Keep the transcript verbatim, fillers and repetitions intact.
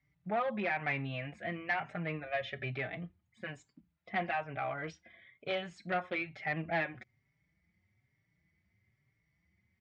well beyond my means and not something that I should be doing, since ten thousand dollars is roughly ten um,